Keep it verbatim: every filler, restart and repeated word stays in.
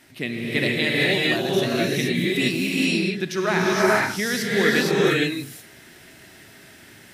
can get a handful of lettuce and you can feed the giraffe. Here is Corbin.